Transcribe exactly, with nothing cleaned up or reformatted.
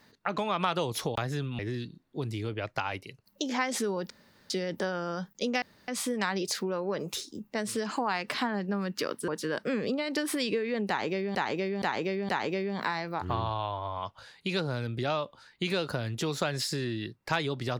阿公阿嬷都有错，还是还是问题会比较大一点？一开始我觉得应该是哪里出了问题，但是后来看了那么久之后，我觉得嗯，应该就是一个愿打一个愿打一个愿打一个愿打一个愿挨吧。哦，一个可能比较，一个可能就算是他有比较